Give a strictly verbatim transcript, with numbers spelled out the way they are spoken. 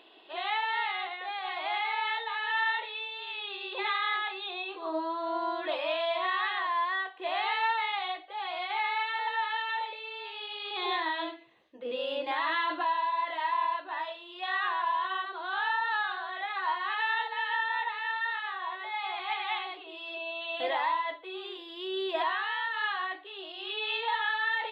Ratia